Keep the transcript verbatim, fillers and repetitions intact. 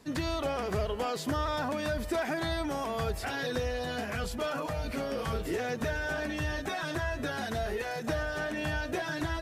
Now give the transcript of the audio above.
جرفر بصمه ويفتح ريموت عليه عصبه وكوت يا دان يا دان دانه يا دان يا دان